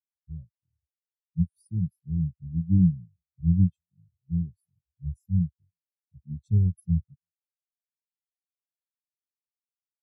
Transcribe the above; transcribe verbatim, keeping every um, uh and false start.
Платье. И всем своим поведением, привычками, голосом, осанкой отличается от